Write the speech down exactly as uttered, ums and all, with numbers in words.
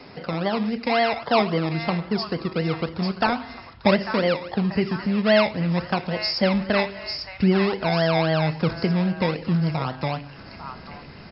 tecnologiche colgono diciamo, questo tipo di opportunità per essere competitive in un mercato sempre più eh, fortemente innovato.